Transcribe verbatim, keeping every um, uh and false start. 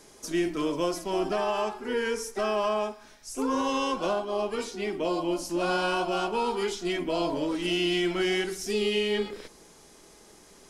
Світу Господа Христа, слава вовишній Богу, слава вовишній Богу і мир всім.